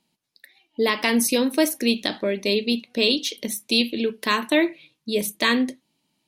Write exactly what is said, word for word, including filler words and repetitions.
La canción fue escrita por David Paich, Steve Lukather y Stan Getz.